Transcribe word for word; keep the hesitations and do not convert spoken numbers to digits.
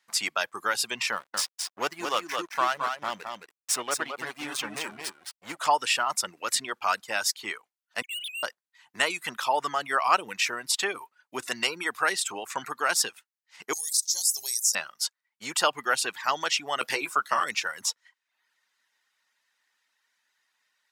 To you by Progressive Insurance. Whether you Whether love you true love crime, crime or comedy, comedy celebrity, celebrity interviews, interviews or, news, or news, you call the shots on what's in your podcast queue. And now you can call them on your auto insurance too with the Name Your Price tool from Progressive. It works just the way it sounds. You tell Progressive how much you want to pay for car insurance.